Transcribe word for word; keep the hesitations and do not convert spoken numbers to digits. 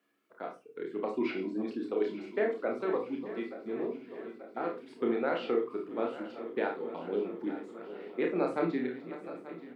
касты. То есть вы послушали, вы занесли сто восемьдесят пять, в конце у вас будет десять минут от вспоминашек двадцать пятого, по-моему, выпуска. И это на самом деле